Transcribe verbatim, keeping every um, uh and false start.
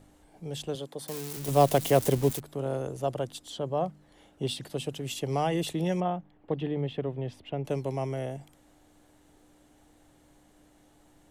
Myślę, że to są dwa takie atrybuty, które zabrać trzeba. Jeśli ktoś oczywiście ma, jeśli nie ma, podzielimy się również sprzętem, bo mamy